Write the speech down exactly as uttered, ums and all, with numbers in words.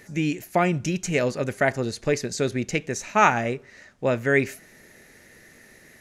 the fine details of the fractal displacement. So as we take this high, we'll have very